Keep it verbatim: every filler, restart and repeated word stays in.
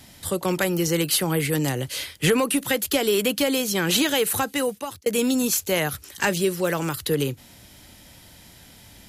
campagne des élections régionales. Je m'occuperai de Calais et des Calaisiens. J'irai frapper aux portes des ministères, aviez-vous alors martelé.